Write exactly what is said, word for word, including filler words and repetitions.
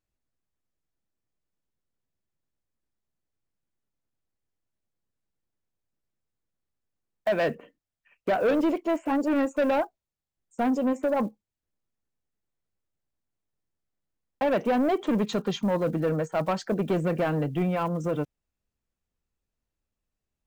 Evet. Ya öncelikle sence mesela sence mesela evet, yani ne tür bir çatışma olabilir mesela başka bir gezegenle dünyamız arasında?